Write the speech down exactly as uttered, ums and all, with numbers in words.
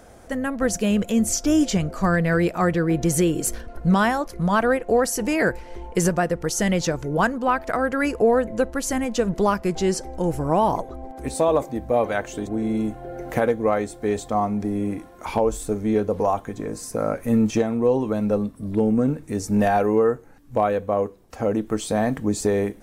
The numbers game in staging coronary artery disease. Mild, moderate, or severe? Is it by the percentage of one blocked artery or the percentage of blockages overall? It's all of the above, actually. We categorize based on the how severe the blockage is. Uh, in general, when the lumen is narrower by about thirty percent, we say